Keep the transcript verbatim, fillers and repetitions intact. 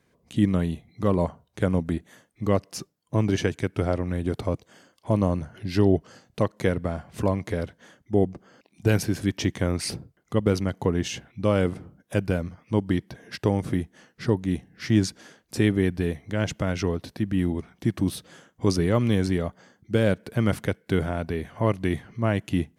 Kínai, Gala, Kenobi, Gatz, Andris egy kettő három négy öt hat, Hanan, Zsó, Takkerbá, Flanker, Bob, Dances with Chickens, Gabez McCollish, Daev, Edem, Nobit, Stonfi, Sogi, Siz, cé vé dé, Gáspár Zsolt, Tibiur, Titus, Hozé Amnézia, Bert, em ef kettő há dé, Hardy, Mikey,